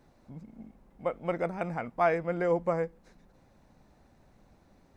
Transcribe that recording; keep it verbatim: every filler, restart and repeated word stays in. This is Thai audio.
มันมันกระทันหันไปมันเร็วไป